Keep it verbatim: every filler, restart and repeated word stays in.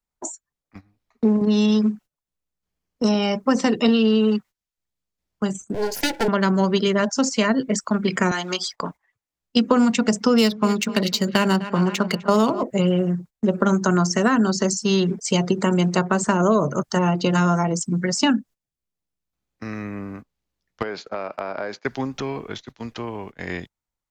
Y eh, pues el, el, pues no sé, como la movilidad social es complicada en México. Y por mucho que estudies, por mucho que le eches ganas, por mucho que todo, eh, de pronto no se da. No sé si, si a ti también te ha pasado o, o te ha llegado a dar esa impresión. Mm, pues a, a- a este punto, este punto, eh,